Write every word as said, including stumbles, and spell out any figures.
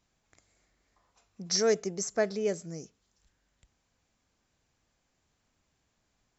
джой ты бесполезный